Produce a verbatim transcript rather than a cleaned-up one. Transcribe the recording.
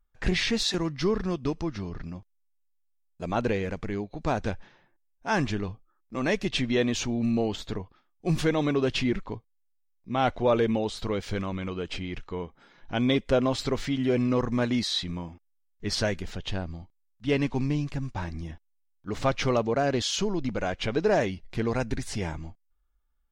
crescessero giorno dopo giorno. La madre era preoccupata. «Angelo, non è che ci viene su un mostro, un fenomeno da circo?» «Ma quale mostro e fenomeno da circo? Annetta, nostro figlio è normalissimo. E sai che facciamo? Viene con me in campagna. Lo faccio lavorare solo di braccia, vedrai che lo raddrizziamo».